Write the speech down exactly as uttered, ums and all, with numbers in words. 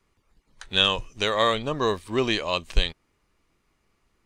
Now, there are a number of really odd things